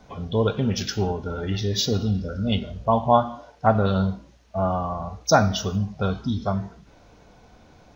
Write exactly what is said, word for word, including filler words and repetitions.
很多的 image tool 的一些设定的内容，包括它的呃暂存的地方。